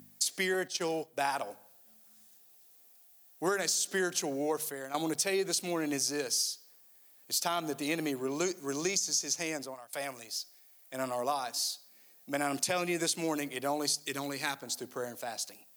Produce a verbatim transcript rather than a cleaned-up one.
spiritual battle. We're in a spiritual warfare. And I want to tell you this morning is this. It's time that the enemy rele- releases his hands on our families and on our lives. Man, I'm telling you this morning, it only, it only happens through prayer and fasting.